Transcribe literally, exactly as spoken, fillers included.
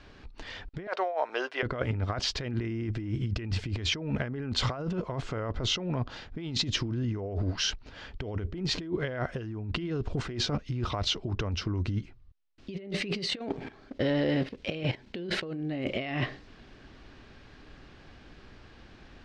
Hvert år medvirker en retstandlæge ved identifikation af mellem tredive og fyrre personer ved instituttet i Aarhus. Dorte Bindslev er adjungeret professor i retsodontologi. Identifikation øh, af dødfundene er